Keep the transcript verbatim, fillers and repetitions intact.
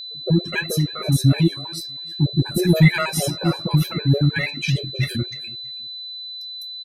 principles are used, but the figures are often arranged differently.